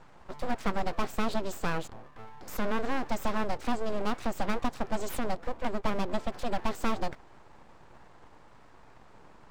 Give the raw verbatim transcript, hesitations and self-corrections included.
tout votre travail de perçage et lissage. Ce membrane autoserrant de treize millimètres et ses vingt-quatre positions de couple vous permettent d'effectuer le perçage de